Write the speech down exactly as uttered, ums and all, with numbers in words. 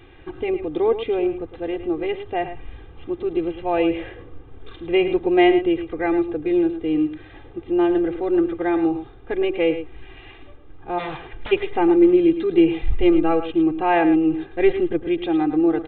na tem področju in kot verjetno veste, smo tudi v svojih dveh dokumentih, programu stabilnosti in nacionalnem reformnem programu, kar nekaj a, teksta namenili tudi tem davčnim utajam in res sem prepričana, da mora